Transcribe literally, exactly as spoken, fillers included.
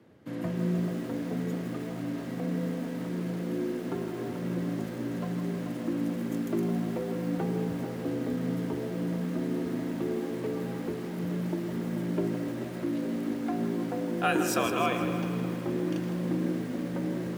That is so annoying.